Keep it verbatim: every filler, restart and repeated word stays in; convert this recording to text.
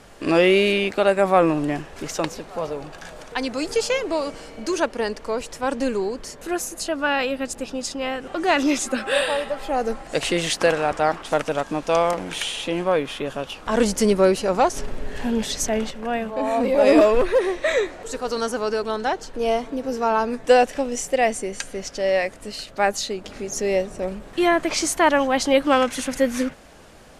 No i kolega walnął mnie, niechcący płazał. A nie boicie się? Bo duża prędkość, twardy lód. Po prostu trzeba jechać technicznie, ogarniać to. Jechać do przodu. Jak się jeździsz cztery lata, czwarty lat, no to już się nie boisz jechać. A rodzice nie boją się o was? Już czasami się boją. Boją. boją. Przychodzą na zawody oglądać? Nie, nie pozwalam. Dodatkowy stres jest jeszcze, jak ktoś patrzy i kibicuje, to... Ja tak się staram właśnie, jak mama przyszła wtedy